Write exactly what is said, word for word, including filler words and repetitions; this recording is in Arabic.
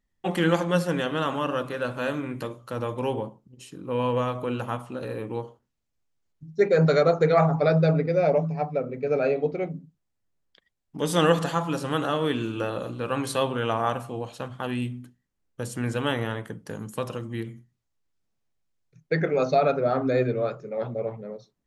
ممكن الواحد مثلا يعملها مرة كده، فاهم؟ ت- كتجربة، مش اللي هو بقى كل حفلة يروح. تفتكر انت جربت جو الحفلات ده قبل كده؟ رحت حفله قبل كده لاي مطرب؟ بص، أنا روحت حفلة زمان قوي ل- لرامي صبري، لو عارفه، وحسام حبيب. بس من زمان يعني، كانت من فترة كبيرة. تفتكر الاسعار هتبقى عامله ايه دلوقتي لو احنا رحنا مثلا؟